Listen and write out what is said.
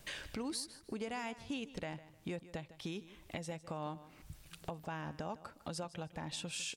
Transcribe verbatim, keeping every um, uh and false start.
Plusz ugye rá egy hétre jöttek ki ezek a a vádak, a zaklatásos